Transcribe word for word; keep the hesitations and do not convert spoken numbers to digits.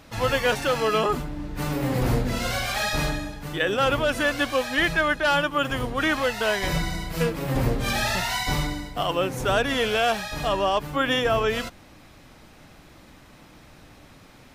போட்டு கஷ்டப்படும். எல்லாருமே சேர்ந்து இப்ப வீட்டை விட்டு அனுப்புறதுக்கு முடிவு பண்ணிட்டாங்க. அவ சரியில்லை, அவ அப்படி, அவ